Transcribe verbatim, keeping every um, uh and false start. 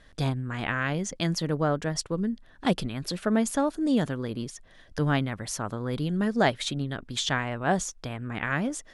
"Damn my eyes," answered a well-dressed woman. "I can answer for myself and the other ladies. Though I never saw the lady in my life, she need not be shy of us, damn my eyes.